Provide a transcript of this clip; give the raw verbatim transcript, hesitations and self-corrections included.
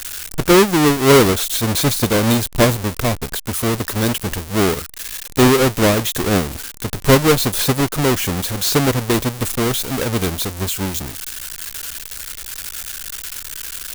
But though the Royalists insisted on these possible topics before the commencement of war, they were obliged to own that the progress of civil commotions had somewhat abated the force and evidence of this reasoning.